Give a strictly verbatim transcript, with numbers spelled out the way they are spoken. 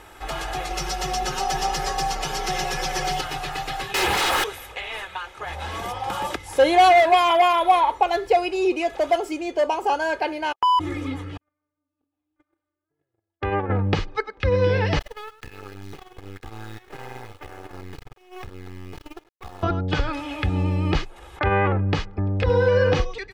Saya wah wah wah apa lancau ini, dia terbang sini terbang sana kanina.